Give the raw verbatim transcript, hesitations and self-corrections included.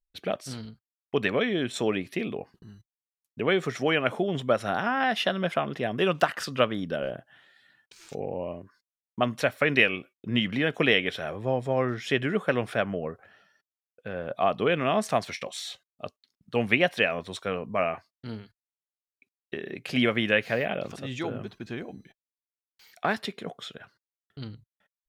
plats. Mm. Och det var ju så det gick till då. Mm. Det var ju först vår generation som började säga, ah, jag känner mig fram lite grann. Det är nog dags att dra vidare. Och man träffar en del nyblivna kollegor så här, var, var ser du dig själv om fem år? Uh, ja, då är det någon annanstans förstås. Att de vet redan att de ska bara mm. uh, kliva vidare i karriären. Fan, så att, jobbet uh, betyder jobb. Ja, jag tycker också det. Mm.